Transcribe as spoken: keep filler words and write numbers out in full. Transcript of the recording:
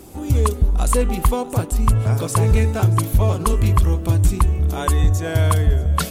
I say before party, cause I get them before, no be property. I didn't tell you.